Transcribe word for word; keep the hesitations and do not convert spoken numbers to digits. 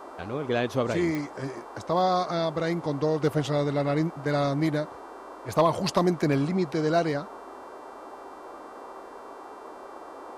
¿no? El que le ha hecho a Brahim. Sí, eh, estaba uh, Brahim con dos defensas de la, de la Andina, estaban justamente en el límite del área.